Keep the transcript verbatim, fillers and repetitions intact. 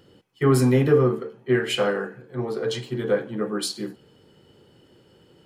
He was a native of Ayrshire and was educated at University of